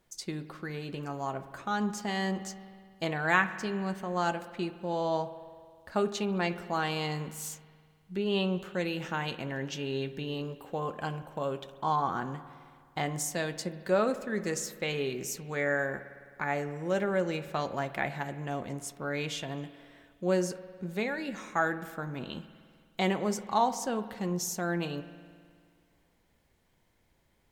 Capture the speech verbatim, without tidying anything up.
to creating a lot of content, interacting with a lot of people, coaching my clients, being pretty high energy, being quote unquote on. And so to go through this phase where I literally felt like I had no inspiration was very hard for me. And it was also concerning.